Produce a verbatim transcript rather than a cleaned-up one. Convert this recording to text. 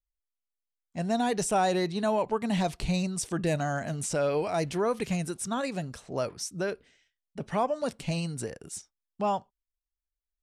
And then I decided, you know what, we're going to have Cane's for dinner. And so I drove to Cane's. It's not even close. The, the problem with Cane's is, well,